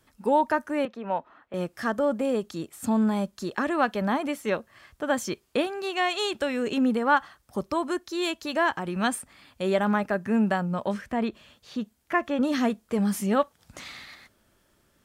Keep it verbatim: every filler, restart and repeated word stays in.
合格駅も、えー、門出駅、そんな駅あるわけないですよ。ただし縁起がいいという意味では寿駅があります。えー、やらまいか軍団のお二人引っ掛けに入ってますよ。